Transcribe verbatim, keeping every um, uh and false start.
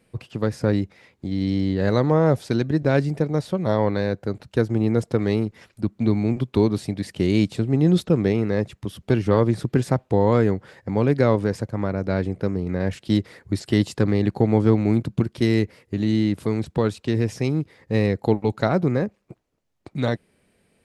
o que que vai sair. E ela é uma celebridade internacional, né? Tanto que as meninas também do, do mundo todo, assim, do skate, os meninos também, né? Tipo, super jovens, super se apoiam. É mó legal ver essa camaradagem também, né? Acho que o skate também ele comoveu muito porque ele foi um esporte que é recém eh, colocado, né?